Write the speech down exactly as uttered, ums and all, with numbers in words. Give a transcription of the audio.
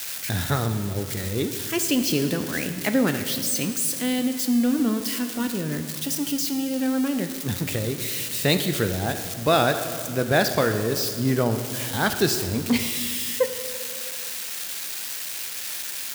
Um, okay. I stink too, don't worry. Everyone actually stinks, and it's normal to have body odor, just in case you needed a reminder. Okay, thank you for that. But the best part is, you don't have to stink.